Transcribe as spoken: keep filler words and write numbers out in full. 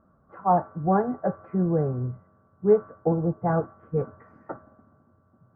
taught one of two ways, with or without kicks.